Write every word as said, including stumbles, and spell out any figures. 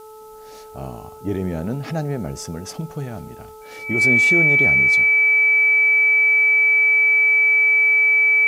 어, 예레미야는 하나님의 말씀을 선포해야 합니다. 이것은 쉬운 일이 아니죠.